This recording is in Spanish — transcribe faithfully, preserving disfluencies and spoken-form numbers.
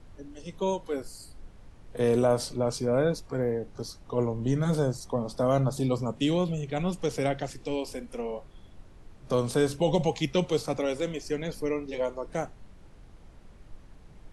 En México, pues, eh, las, las ciudades pre- pues, colombinas, es cuando estaban así los nativos mexicanos, pues era casi todo centro. Entonces, poco a poquito, pues a través de misiones fueron llegando acá.